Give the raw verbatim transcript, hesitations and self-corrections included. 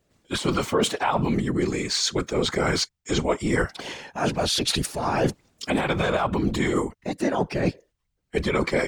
So the first album you release with those guys is what year? I was about sixty-five. And how did that album do? It did okay. It did okay.